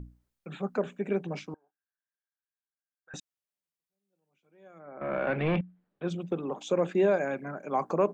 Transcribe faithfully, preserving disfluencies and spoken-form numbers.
بنفكر في فكرة مشروع، بس المشاريع يعني ايه نسبة الخسارة فيها؟ يعني العقارات